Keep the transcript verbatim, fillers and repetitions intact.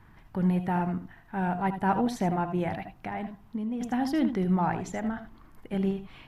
kun niitä laittaa useamman vierekkäin, niin niistähän syntyy maisema. Eli